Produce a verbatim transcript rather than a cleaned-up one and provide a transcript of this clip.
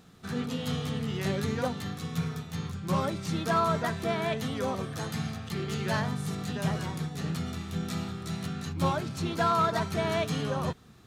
次に言えるよ。もう一度だけ言おうか、君が好きだなんて。もう一度だけ言おう。